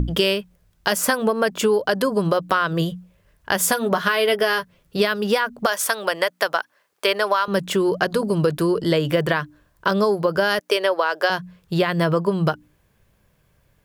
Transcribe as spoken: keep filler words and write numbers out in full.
ꯒꯦ ꯑꯁꯪꯕ ꯃꯆꯨ ꯑꯗꯨꯒꯨꯝꯕ ꯄꯥꯝꯃꯤ, ꯑꯁꯪꯕ ꯍꯥꯏꯔꯒ ꯌꯥꯝ ꯌꯥꯛꯄ ꯑꯁꯪꯕ ꯅꯠꯇꯕ ꯇꯦꯟꯅꯋꯥ ꯃꯆꯨ ꯑꯗꯨꯒꯨꯝꯕꯗꯨ ꯂꯩꯒꯗ꯭ꯔꯥ? ꯑꯉꯧꯕꯒ ꯇꯦꯟꯅꯋꯥꯒ ꯌꯥꯟꯅꯕꯒꯨꯝꯕ꯫